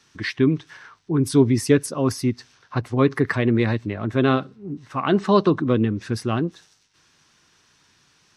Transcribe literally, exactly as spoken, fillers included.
gestimmt. Und so wie es jetzt aussieht, hat Woidke keine Mehrheit mehr. Und wenn er Verantwortung übernimmt fürs Land,